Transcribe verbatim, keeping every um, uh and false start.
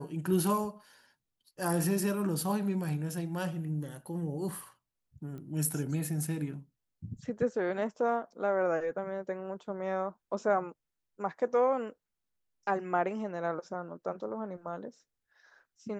Incluso a veces cierro los ojos y me imagino esa imagen y me da como, uff, me, me estremece en serio. Si te soy honesta, la verdad, yo también tengo mucho miedo. O sea, m- más que todo n- al mar en general, o sea, no tanto a los animales,